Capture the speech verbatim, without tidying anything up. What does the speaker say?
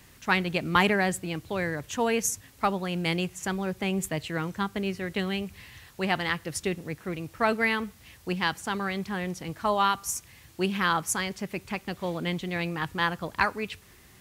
trying to get MITRE as the employer of choice, probably many similar things that your own companies are doing. We have an active student recruiting program. We have summer interns and co-ops. We have scientific, technical, and engineering mathematical outreach